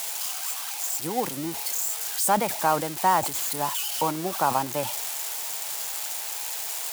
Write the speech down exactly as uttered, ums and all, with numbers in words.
Juuri nyt, sadekauden päätyttyä, on mukavan veh.